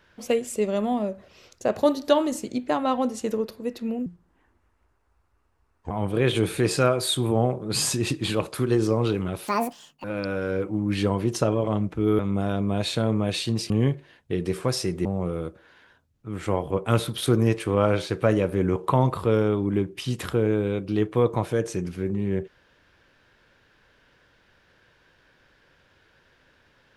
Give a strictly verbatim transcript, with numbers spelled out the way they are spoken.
conseil, c'est vraiment... euh, ça prend du temps, mais c'est hyper marrant d'essayer de retrouver tout le monde. En vrai, je fais ça souvent. C'est genre tous les ans, j'ai ma phase euh, où j'ai envie de savoir un peu ma machin, machine, sinu. Et des fois, c'est des noms, euh, genre insoupçonnés, tu vois. Je sais pas, il y avait le cancre euh, ou le pitre euh, de l'époque, en fait. C'est devenu